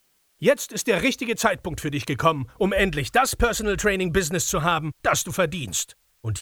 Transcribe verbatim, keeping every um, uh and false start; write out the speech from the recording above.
Jetzt ist der richtige Zeitpunkt für dich gekommen, um endlich das Personal Training Business zu haben, das du verdienst. Und